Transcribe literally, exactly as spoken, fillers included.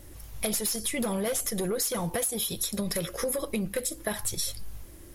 Elle se situe dans l'est de l'océan Pacifique dont elle couvre une petite partie.